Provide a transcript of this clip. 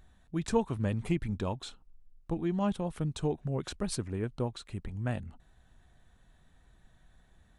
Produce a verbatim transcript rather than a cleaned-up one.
We talk of men keeping dogs, but we might often talk more expressively of dogs keeping men.